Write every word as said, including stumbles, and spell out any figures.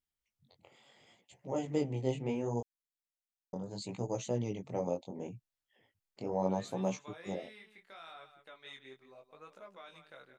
Tipo, umas bebidas meio assim que eu gostaria de provar também. Ter uma Mas noção tu mais não cultural. vai ficar, ficar meio bêbado lá pra dar trabalho, hein, cara.